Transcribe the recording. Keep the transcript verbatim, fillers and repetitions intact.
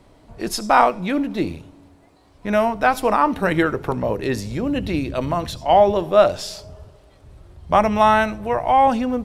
It's about unity. You know, that's what I'm here to promote, is unity amongst all of us. Bottom line, we're all human